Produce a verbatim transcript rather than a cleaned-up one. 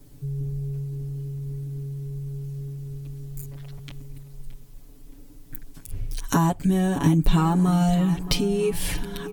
Atme ein paar Mal tief